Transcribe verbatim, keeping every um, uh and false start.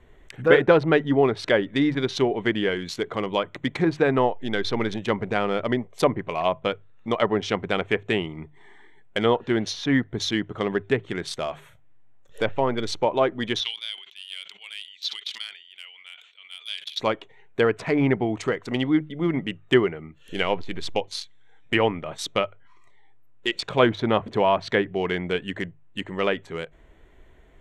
The, but it does make you want to skate. These are the sort of videos that kind of like, because they're not, you know, someone isn't jumping down a, I mean, some people are, but not everyone's jumping down a fifteen, and they're not doing super, super kind of ridiculous stuff. They're finding a spot like we just saw there with the uh, the one eighty switch Manny, you know, on that on that ledge. It's like they're attainable tricks. I mean, you, we wouldn't be doing them, you know, obviously the spot's beyond us, but it's close enough to our skateboarding that you could you can relate to it.